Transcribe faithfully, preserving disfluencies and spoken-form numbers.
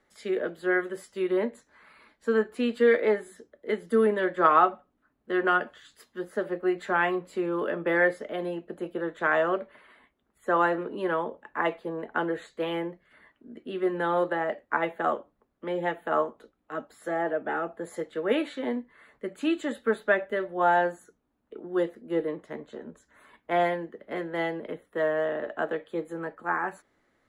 to observe the students. So the teacher is, is doing their job. They're not specifically trying to embarrass any particular child. So I'm, you know, I can understand, even though that I felt, may have felt upset about the situation, the teacher's perspective was with good intentions. And, and then if the other kids in the class